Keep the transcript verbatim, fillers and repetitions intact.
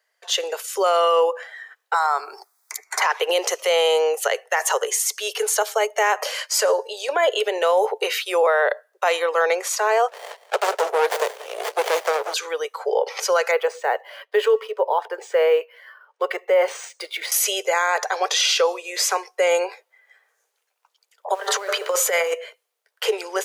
touching the flow, um, tapping into things, like that's how they speak and stuff like that. So you might even know if you're, by your learning style, about the words that they use, which I thought was really cool. So like I just said, visual people often say, look at this, did you see that? I want to show you something. Auditory people say, can you listen